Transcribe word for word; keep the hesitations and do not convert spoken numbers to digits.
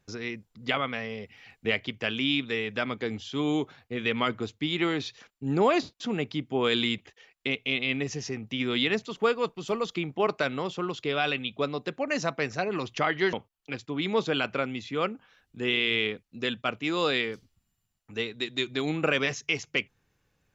Eh, llámame de Aqib Talib, de Ndamukong Suh, eh, de Marcus Peters. No es un equipo elite en, en ese sentido. Y en estos juegos, pues son los que importan, ¿no? Son los que valen. Y cuando te pones a pensar en los Chargers, estuvimos en la transmisión de, del partido de, de, de, de, de un revés espectacular